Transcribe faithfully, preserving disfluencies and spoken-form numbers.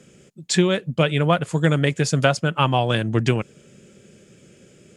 to it. But you know what? If we're going to make this investment, I'm all in. We're doing it.